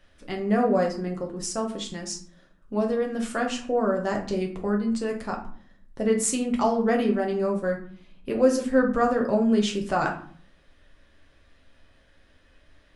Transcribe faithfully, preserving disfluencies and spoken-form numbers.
and nowise mingled with selfishness, whether in the fresh horror that day poured into the cup that had seemed already running over. It was of her brother only she thought.